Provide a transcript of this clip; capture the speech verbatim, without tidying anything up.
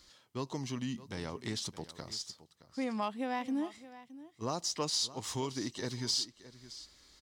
Welkom Julie bij jouw eerste podcast. Goedemorgen, Werner. Laatst las of hoorde ik ergens...